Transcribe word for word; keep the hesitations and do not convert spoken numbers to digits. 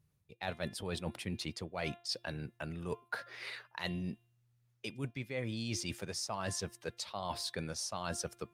Advent's always an opportunity to wait and, and look. And it would be very easy for the size of the task and the size of the